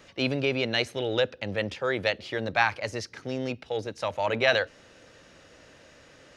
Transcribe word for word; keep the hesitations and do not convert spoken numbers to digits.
They even gave you a nice little lip and venturi vent here in the back as this cleanly pulls itself all together.